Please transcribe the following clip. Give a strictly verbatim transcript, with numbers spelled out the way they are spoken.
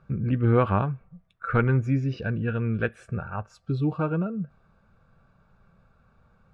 Liebe Hörer, können Sie sich an Ihren letzten Arztbesuch erinnern?